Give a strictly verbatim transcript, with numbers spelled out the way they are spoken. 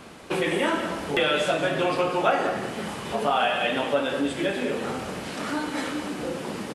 Féminin, euh, ça peut être dangereux pour elle. Enfin, elle n'a pas notre musculature.